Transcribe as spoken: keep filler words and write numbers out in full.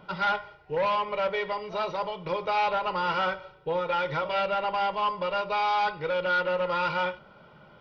ओम रविवंश समुद्धुताय नमः। ओम राघवाय नमः। ओम भरताग्रजाय नमः।